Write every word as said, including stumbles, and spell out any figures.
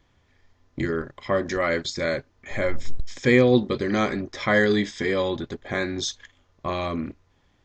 your hard drives that have failed, but they're not entirely failed. It depends. Um,